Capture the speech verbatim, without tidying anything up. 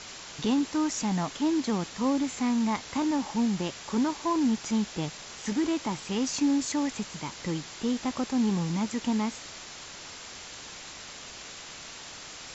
幻冬者の見城徹さんが他の本でこの本について優れた青春小説だと言っていたことにもうなずけます。